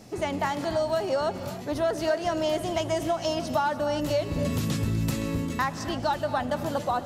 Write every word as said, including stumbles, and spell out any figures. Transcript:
Zentangle over here, which was really amazing. Like there's no age bar doing it. Actually got a wonderful opportunity.